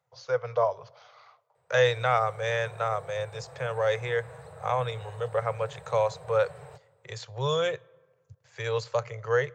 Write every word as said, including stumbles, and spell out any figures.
seven dollars. Hey, nah, man, nah, man. This pen right here, I don't even remember how much it costs, but it's wood, feels fucking great.